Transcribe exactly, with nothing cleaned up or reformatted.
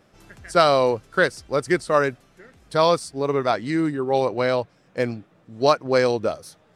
So, Chris, let's get started. Sure. Tell us a little bit about you, your role at Whale, and what Whale does.